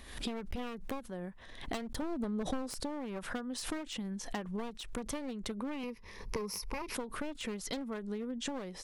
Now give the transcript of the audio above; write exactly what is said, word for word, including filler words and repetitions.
He repaired thither, and told them the whole story of her misfortunes, at which, pretending to grieve, those spiteful creatures inwardly rejoiced.